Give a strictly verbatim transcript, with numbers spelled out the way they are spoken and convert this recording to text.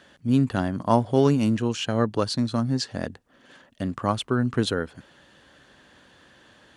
Meantime, all holy angels shower blessings on his head, and prosper and preserve him.